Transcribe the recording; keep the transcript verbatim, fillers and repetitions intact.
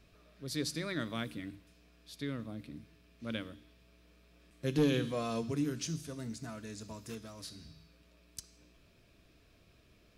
Was he a Steeling or a Viking? Steeler or Viking? Whatever. Hey, Dave, uh, what are your true feelings nowadays about Dave Ellison?